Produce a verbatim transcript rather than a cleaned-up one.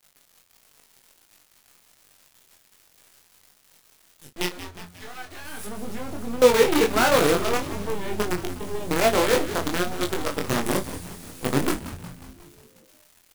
Eso no funciona porque no lo ve y es raro, es raro, es raro, ¿eh?